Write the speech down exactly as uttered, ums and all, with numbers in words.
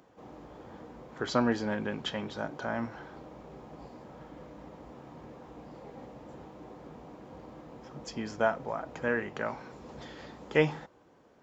For some reason it didn't change that time. So let's use that black. There you go. Okay.